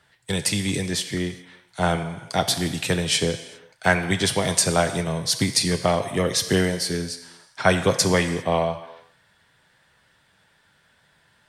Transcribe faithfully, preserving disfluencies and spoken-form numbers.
in the T V industry, um, absolutely killing shit. And we just wanted to, like, you know, speak to you about your experiences, how you got to where you are.